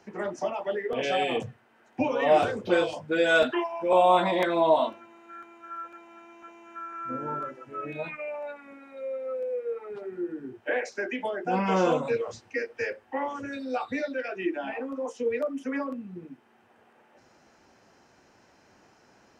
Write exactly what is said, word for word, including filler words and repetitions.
En zona peligrosa. Sí. What is that going on? Este tipo de tantos ah. son de los que te ponen la piel de gallina. Menudo subidón, subidón.